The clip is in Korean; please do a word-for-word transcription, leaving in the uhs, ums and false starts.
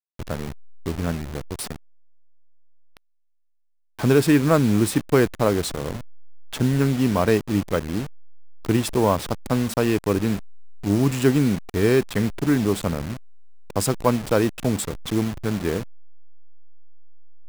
요긴한 일이라고 생각합니다. 하늘에서 일어난 루시퍼의 타락에서 천년기 말에 이르기까지 그리스도와 사탄 사이에 벌어진 우주적인 대쟁투를 묘사하는 다섯 관짜리 총서, 지금 현재